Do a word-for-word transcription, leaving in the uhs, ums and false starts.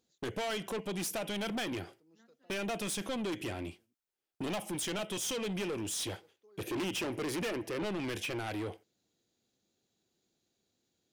E poi il colpo di Stato in Armenia. È andato secondo i piani. Non ha funzionato solo in Bielorussia, perché lì c'è un presidente e non un mercenario.